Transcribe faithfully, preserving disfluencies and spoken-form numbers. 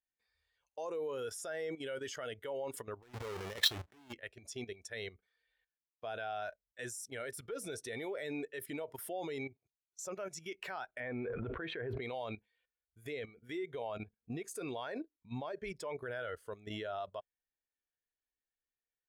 Ottawa are the same. You know, they're trying to go on from the rebuild and actually be a contending team. But uh, as you know, it's a business, Daniel, and if you're not performing, sometimes you get cut, and the pressure has been on them. They're gone. Next in line might be Don Granato from the uh,